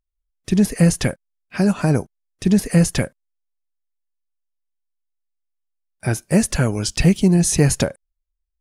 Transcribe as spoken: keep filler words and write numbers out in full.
这里是 Esther。Hello, hello. 这里是 Esther. As Esther was taking a siesta,